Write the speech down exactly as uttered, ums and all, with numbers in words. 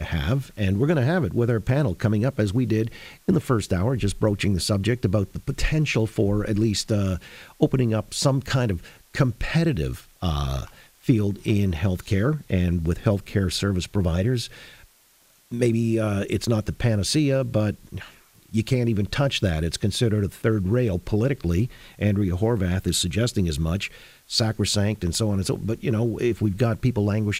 have, and we're going to have it with our panel coming up as we did in the first hour, just broaching the subject about the potential for at least uh, opening up some kind of competitive uh, field in healthcare and with healthcare service providers. Maybe uh, it's not the panacea, but you can't even touch that. It's considered a third rail politically. Andrea Horwath is suggesting as much, sacrosanct and so on and so. But, you know, if we've got people languishing